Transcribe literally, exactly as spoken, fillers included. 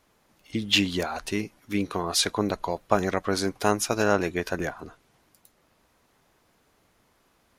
I Gigliati vincono la seconda coppa in rappresentanza della Lega Italiana.